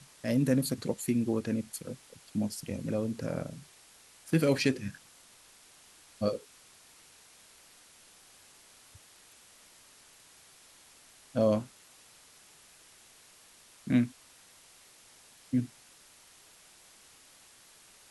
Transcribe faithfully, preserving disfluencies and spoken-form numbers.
يعني انت نفسك تروح فين جوه تاني في في مصر؟ يعني لو انت صيف او شتاء يعني. اه. اه. مم. مم.